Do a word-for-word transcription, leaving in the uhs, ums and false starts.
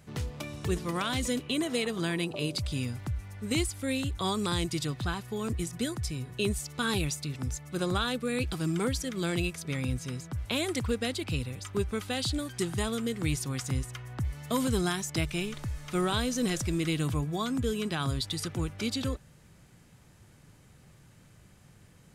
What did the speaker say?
With Verizon Innovative Learning H Q, this free online digital platform is built to inspire students with a library of immersive learning experiences and equip educators with professional development resources. Over the last decade, Verizon has committed over one billion dollars to support digital